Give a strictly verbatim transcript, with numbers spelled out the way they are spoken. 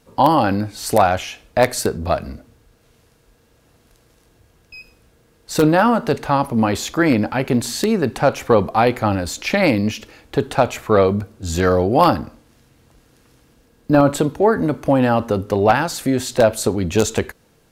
on slash exit button. So now at the top of my screen, I can see the touch probe icon has changed to touch probe zero one. Now it's important to point out that the last few steps that we just